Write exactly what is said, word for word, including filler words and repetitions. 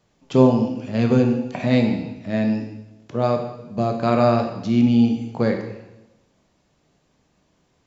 Chong, Evan Heng, and Prabhakara Jimmy Quek.